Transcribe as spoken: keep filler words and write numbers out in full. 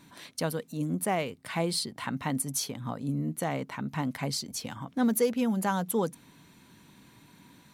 叫做赢在开始谈判之前，赢在谈判开始前。那么这一篇文章的作者